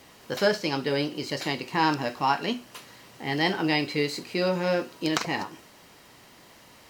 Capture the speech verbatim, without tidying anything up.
The first thing I'm doing is just going to calm her quietly, and then I'm going to secure her in a towel.